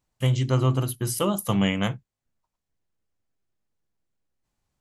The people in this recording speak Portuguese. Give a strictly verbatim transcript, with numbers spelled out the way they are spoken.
Depende das outras pessoas também, né?